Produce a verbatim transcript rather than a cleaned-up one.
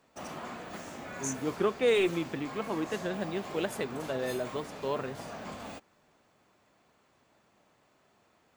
Yo creo que mi película favorita de Señor de los Anillos fue la segunda, la de las dos torres.